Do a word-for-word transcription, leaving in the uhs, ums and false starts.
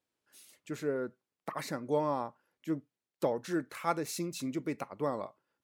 就是打闪光啊，就导致他的心情就被打断了。